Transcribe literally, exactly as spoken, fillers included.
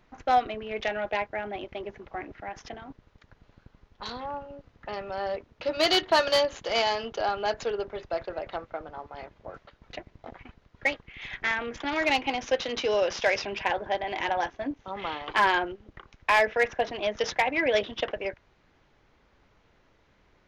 about maybe your general background that you think is important for us to know? Um, I'm a committed feminist, and um, that's sort of the perspective I come from in all my work. Sure. Okay. Great. Um, so now we're going to kind of switch into stories from childhood and adolescence. Oh, my. Um, our first question is, describe your relationship with your